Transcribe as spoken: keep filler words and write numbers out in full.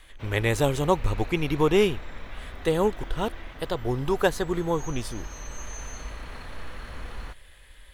মেনেজাৰজনক ভাবুকি নিদিব দেই। তেওঁৰ কোঠাত এটা বন্দুক আছে বুলি মই শুনিছোঁ।